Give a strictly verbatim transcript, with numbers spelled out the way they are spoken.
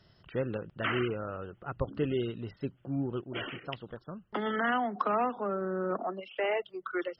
d'aller euh, apporter les, les secours ou l'assistance aux personnes? On a encore, euh, en effet, donc euh, la